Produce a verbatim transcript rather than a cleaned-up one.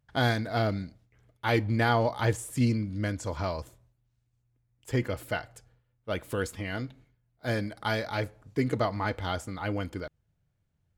And um, I now I've seen mental health take effect, like firsthand. And I, I think about my past, and I went through that.